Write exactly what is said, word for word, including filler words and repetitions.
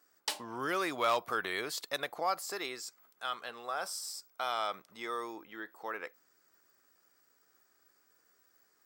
really well produced. And the Quad Cities, um, unless um, you you recorded it